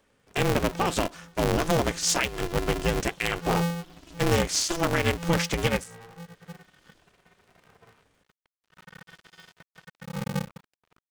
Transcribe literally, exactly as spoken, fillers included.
End of the puzzle, the level of excitement would begin to amp up, and the accelerated push to get it